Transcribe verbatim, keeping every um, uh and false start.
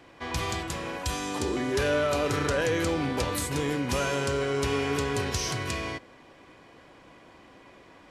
Kuje areją mocny mecz.